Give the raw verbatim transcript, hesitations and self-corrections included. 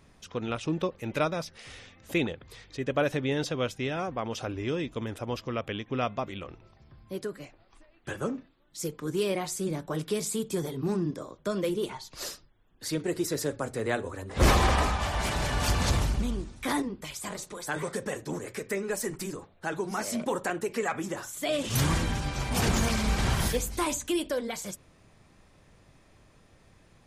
con el asunto entradas, cine. Si te parece bien, Sebastián, vamos al lío y comenzamos con la película Babylon. ¿Y tú qué? ¿Perdón? Si pudieras ir a cualquier sitio del mundo, ¿dónde irías? Siempre quise ser parte de algo grande. Me encanta esa respuesta. Algo que perdure, que tenga sentido. Algo más sí. importante que la vida. Sí. Está escrito en las estrellas.